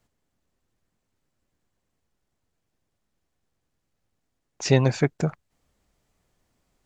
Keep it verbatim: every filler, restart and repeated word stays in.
Sí, en efecto.